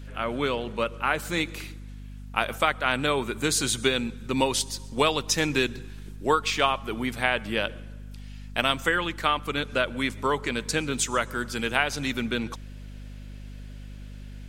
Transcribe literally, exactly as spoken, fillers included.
I will, but I think, I, in fact, I know that this has been the most well-attended workshop that we've had yet. And I'm fairly confident that we've broken attendance records, and it hasn't even been